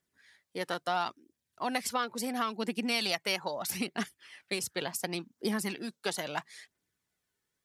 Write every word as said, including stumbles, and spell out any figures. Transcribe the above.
ja tota, onneksi vaan, kun siinähän on kuitenkin neljä tehoa siinä vispilässä, niin ihan sillä ykkösellä